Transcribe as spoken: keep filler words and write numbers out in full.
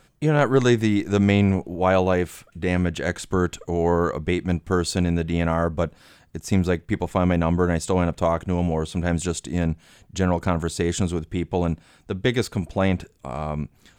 You're not really the, the main wildlife damage expert or abatement person in the D N R, but it seems like people find my number and I still end up talking to them, or sometimes just in general conversations with people. And the biggest complaint um,